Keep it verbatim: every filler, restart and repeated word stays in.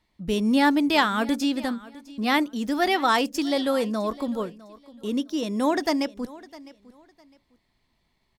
ബെന്യാമിന്റെ ആടുജീവിതം ഞാൻ ഇതുവരെ വായിച്ചില്ലല്ലോ എന്നോർക്കുമ്പോൾ എനിക്ക് എന്നോട് തന്നെ